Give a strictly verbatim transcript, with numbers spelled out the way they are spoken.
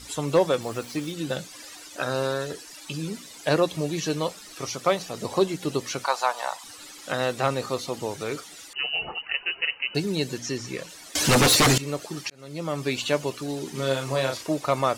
sądowe, może cywilne. I Erot mówi, że no, proszę Państwa, dochodzi tu do przekazania danych osobowych. Wyjmie decyzję. No bo stwierdzi, no kurczę, no nie mam wyjścia, bo tu moja spółka matka